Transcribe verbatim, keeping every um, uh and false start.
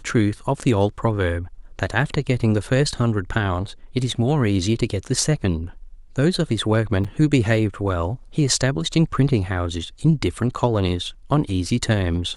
truth of the old proverb that after getting the first hundred pounds, it is more easy to get the second. Those of his workmen who behaved well, he established in printing houses in different colonies on easy terms.